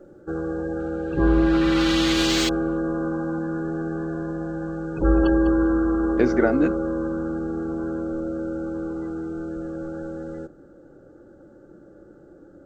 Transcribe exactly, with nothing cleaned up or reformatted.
¿Es grande?